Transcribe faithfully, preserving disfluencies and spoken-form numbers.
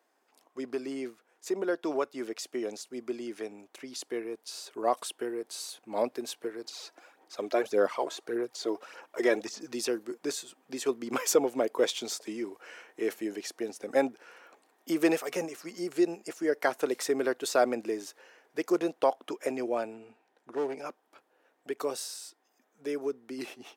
We believe, similar to what you've experienced, we believe in tree spirits, rock spirits, mountain spirits. Sometimes there are house spirits. So again, this, these are this is- these will be my, some of my questions to you if you've experienced them. And even if again, if we even if we are Catholic, similar to Sam and Liz, they couldn't talk to anyone growing up because they would be